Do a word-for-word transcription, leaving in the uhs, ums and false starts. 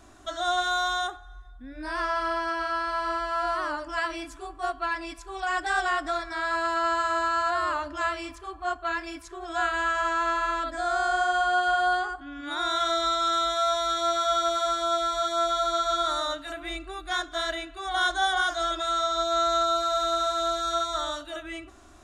Na glavičku po paničku, lado, lado, na glavičku po paničku, lado, na grbinku, kantarinku, lado, lado, na